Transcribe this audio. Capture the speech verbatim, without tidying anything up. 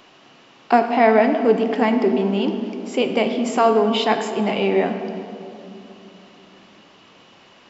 A parent, who declined to be named, said that he saw loan sharks in the area.